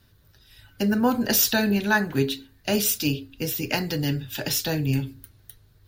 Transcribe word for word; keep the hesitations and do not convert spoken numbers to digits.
In the modern Estonian language, Eesti is the endonym for Estonia.